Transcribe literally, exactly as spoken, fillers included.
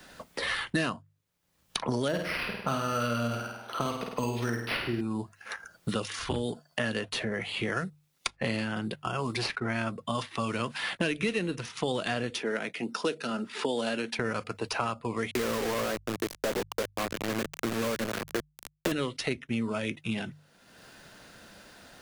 Now, let's uh, hop over to the full editor here, and I will just grab a photo. Now, to get into the full editor, I can click on full editor up at the top over here, or I can just double click on the image reorganizer, and it'll take me right in.